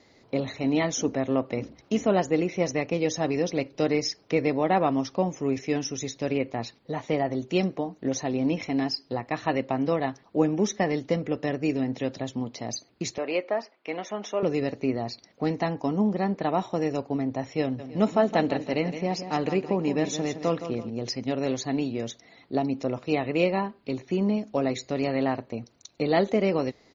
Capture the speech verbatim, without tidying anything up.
El genial Super López hizo las delicias de aquellos ávidos lectores que devorábamos con fruición sus historietas, La cera del tiempo, Los alienígenas, La caja de Pandora o En busca del templo perdido, entre otras muchas. Historietas que no son solo divertidas, cuentan con un gran trabajo de documentación. No faltan referencias al rico universo de Tolkien y El Señor de los Anillos, la mitología griega, el cine o la historia del arte. El alter ego de